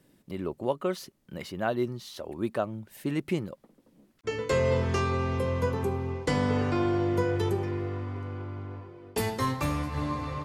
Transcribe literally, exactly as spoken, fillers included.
ni Luke Walker's na isinalin sa wikang Filipino.